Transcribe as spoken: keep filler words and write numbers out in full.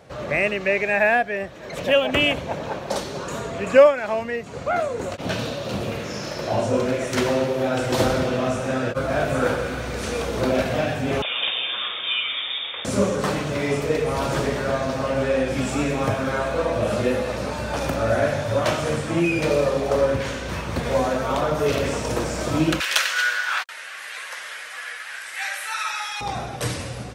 Andy making it happen. It's killing me. You're doing it, homie. Also makes the old guys around the Mustang forever. Silver C Ks, big monster sticker on the front of it. If you see them on the mouth, don't touch it. Alright, Bronson Speed Award for our biggest speed.